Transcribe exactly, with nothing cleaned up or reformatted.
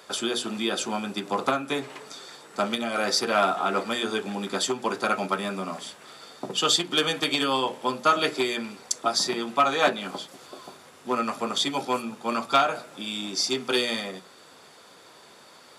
La ciudad es un día sumamente importante. También agradecer a, a los medios de comunicación por estar acompañándonos. Yo simplemente quiero contarles que hace un par de años, bueno, nos conocimos con, con Oscar y siempre